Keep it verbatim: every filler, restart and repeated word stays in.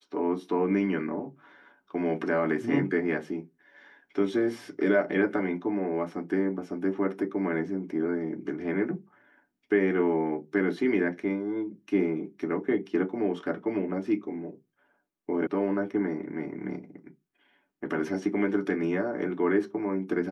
todos, todos niños, ¿no? Como Ujú. preadolescentes y así. Entonces era, era también como bastante, bastante fuerte como en ese sentido de- del género. Pero, pero sí, mira que, que creo que quiero como buscar como una así, como, sobre todo una que me, me, me, me parece así como entretenida. El gore es como interesante.